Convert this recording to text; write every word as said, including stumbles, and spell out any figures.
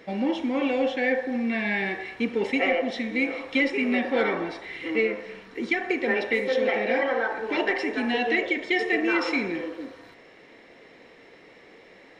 Όμως με όλα όσα έχουν υποθεί και έχουν συμβεί και στην χώρα μας. Ε, για πείτε μας περισσότερα, πότε ξεκινάτε και ποιες ταινίες είναι.